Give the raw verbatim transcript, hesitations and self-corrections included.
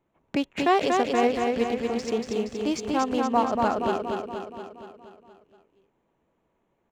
Petra is a very beautiful city. Please tell me more about it.